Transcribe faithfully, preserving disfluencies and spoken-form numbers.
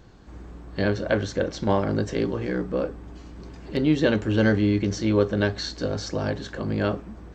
Yeah, I've just got it smaller on the table here, but and usually on a presenter view you can see what the next uh, slide is coming up.